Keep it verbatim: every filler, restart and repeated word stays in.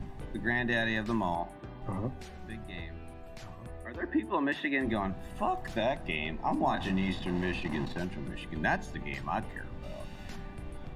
the granddaddy of them all. Uh-huh. Big game. Uh-huh. Are there people in Michigan going, fuck that game? I'm watching Eastern Michigan, Central Michigan. That's the game I care about.